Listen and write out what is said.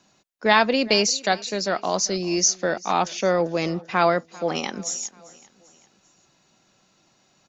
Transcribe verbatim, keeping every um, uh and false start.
Gravity-based structures are also used for offshore wind power plants.